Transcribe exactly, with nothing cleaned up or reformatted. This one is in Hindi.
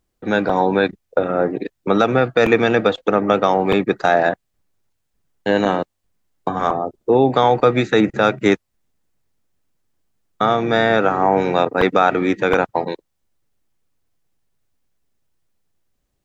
मैं गांव में अ, मतलब मैं पहले मैंने बचपन अपना गांव में ही बिताया है है ना। हाँ, तो गांव का भी सही था खेत। हाँ, मैं रहा हूँगा भाई, बारहवीं तक रहा हूँ।